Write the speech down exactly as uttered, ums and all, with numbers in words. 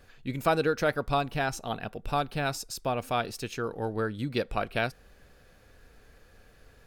You can find the Dirt Tracker podcast on Apple Podcasts, Spotify, Stitcher, or where you get podcasts.